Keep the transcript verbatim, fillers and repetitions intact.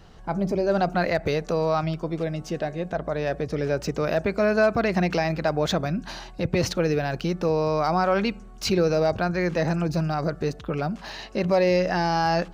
আপনি চলে যাবেন আপনার অ্যাপে। তো আমি কপি করে নিচ্ছি এটাকে, তারপরে অ্যাপে চলে যাচ্ছি। তো অ্যাপে করে যাওয়ার পরে এখানে ক্লায়েন্টটা বসাবেন, এ পেস্ট করে দেবেন আর কি। তো আমার অলরেডি ছিল, তবে আপনাদেরকে দেখানোর জন্য আবার পেস্ট করলাম। এরপরে